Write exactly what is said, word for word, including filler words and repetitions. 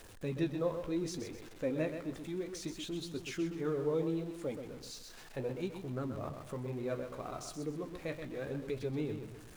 They did not please me. They lack, with few exceptions, the true Erewhonian frankness, and an equal number from any other class would have looked happier and better men.